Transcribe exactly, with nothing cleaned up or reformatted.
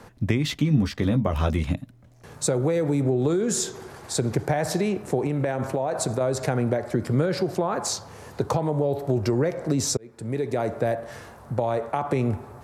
देश की मुश्किलें बढ़ा दी हैं। So where we will lose some capacity for inbound flights of those coming back through commercial flights, the Commonwealth will directly seek to mitigate that by upping